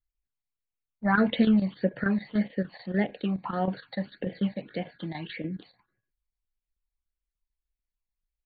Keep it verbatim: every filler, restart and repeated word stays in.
Routing is the process of selecting paths to specific destinations.